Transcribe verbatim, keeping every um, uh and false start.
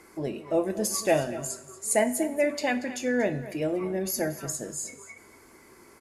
over the stones, sensing their temperature and feeling their surfaces.